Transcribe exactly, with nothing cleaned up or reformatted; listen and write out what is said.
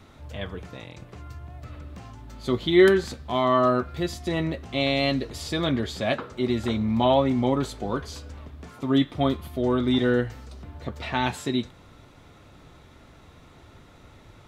everything. So here's our piston and cylinder set. It is a Mahle Motorsports three point four liter capacity